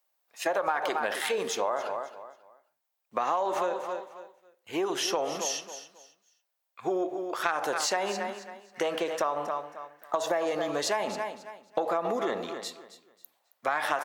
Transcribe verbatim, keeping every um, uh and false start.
Verder maak ik me geen zorgen, behalve heel soms, hoe gaat het zijn, denk ik dan, als wij er niet meer zijn, ook haar moeder niet. Waar gaat